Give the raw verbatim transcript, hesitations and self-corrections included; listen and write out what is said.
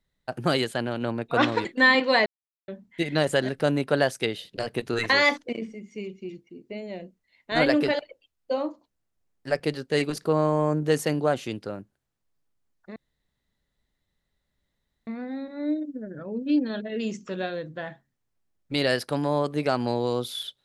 Ah, no, y esa no, no me conmovió. Nada igual. Sí, no, esa es con Nicolas Cage, la que tú Ah, dices. sí, sí, sí, sí, sí, señor. No, Ay, la nunca que, la he visto. la que yo te digo es con Denzel Washington. Mm, uy, no la he visto, la verdad. Mira, es como, digamos.